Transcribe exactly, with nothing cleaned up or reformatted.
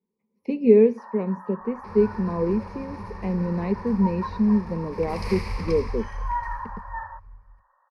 Figures from Statistics Mauritius and United Nations Demographic Yearbook.